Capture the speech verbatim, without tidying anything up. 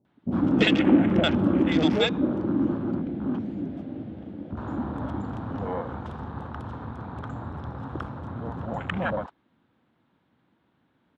Diesel fit? Come on.